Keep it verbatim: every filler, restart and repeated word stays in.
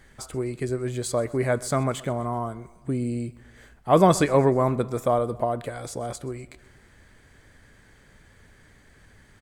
last week is it was just like we had so much going on. We, I was honestly overwhelmed at the thought of the podcast last week.